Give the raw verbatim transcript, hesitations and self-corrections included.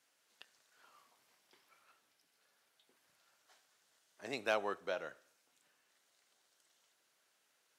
I think that worked better.